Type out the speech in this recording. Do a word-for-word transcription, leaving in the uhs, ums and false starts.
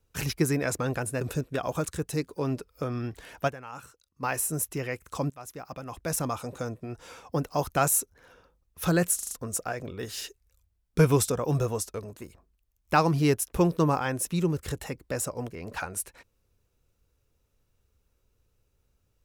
rechtlich gesehen erstmal ein ganz nett, empfinden wir auch als Kritik und ähm, weil danach meistens direkt kommt, was wir aber noch besser machen könnten. Und auch das verletzt uns eigentlich bewusst oder unbewusst irgendwie. Darum hier jetzt Punkt Nummer eins, wie du mit Kritik besser umgehen kannst.